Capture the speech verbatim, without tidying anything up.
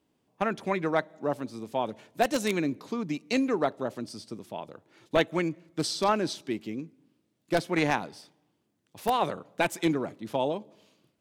one hundred twenty direct references to the Father. That doesn't even include the indirect references to the Father. Like when the Son is speaking, guess what he has? A Father. That's indirect. You follow?